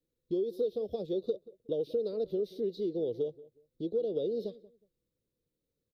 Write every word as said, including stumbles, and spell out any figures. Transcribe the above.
有一次上化学课，老师拿了瓶试剂跟我说：“你过来闻一下。”